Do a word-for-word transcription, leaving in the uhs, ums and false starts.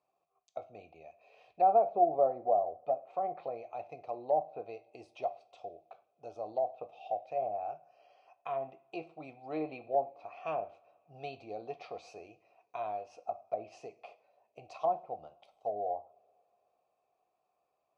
of media. Now that's all very well, but frankly I think a lot of it is just talk. There's a lot of hot air, and if we really want to have media literacy as a basic entitlement for